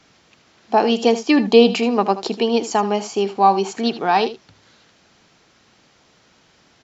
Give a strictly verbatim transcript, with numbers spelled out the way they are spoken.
but we can still daydream about keeping it somewhere safe while we sleep right